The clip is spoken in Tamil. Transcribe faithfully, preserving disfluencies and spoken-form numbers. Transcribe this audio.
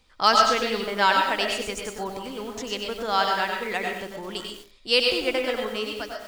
ஆஸ்திரேலியாவுடனான கடைசி டெஸ்ட் போட்டியில் நூற்றி எண்பத்தி ஆறு ரன்கள் அடித்த கோலி எட்டு இடங்கள் முன்னேறி